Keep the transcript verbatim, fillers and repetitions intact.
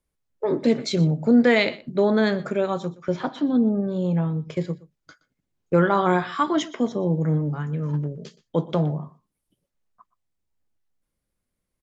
어, 됐지 뭐. 근데 너는 그래가지고 그 사촌 언니랑 계속 연락을 하고 싶어서 그러는 거 아니면 뭐 어떤 거야?